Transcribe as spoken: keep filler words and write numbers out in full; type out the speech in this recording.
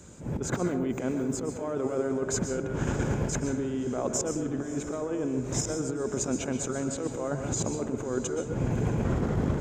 this coming weekend, and so far the weather looks good. It's going to be about seventy degrees probably, and it says zero percent chance of rain so far, so I'm looking forward to it.